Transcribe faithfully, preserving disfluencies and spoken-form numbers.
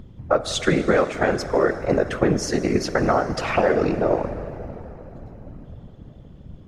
of street rail transport in the Twin Cities are not entirely known.